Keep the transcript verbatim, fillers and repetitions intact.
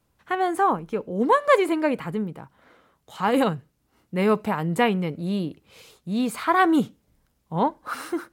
하면서 이게 오만 가지 생각이 다 듭니다. 과연 내 옆에 앉아있는 이, 이 사람이 어?